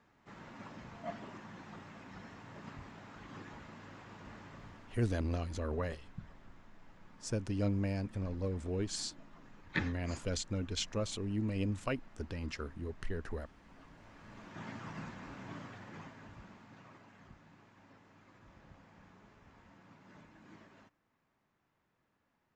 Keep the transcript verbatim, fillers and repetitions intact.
"Here then lies our way," said the young man in a low voice. "You manifest no distrust, or you may invite the danger you appear to have."